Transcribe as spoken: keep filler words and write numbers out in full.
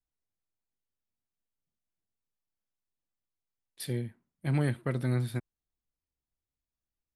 Sí, es muy experto en ese sentido.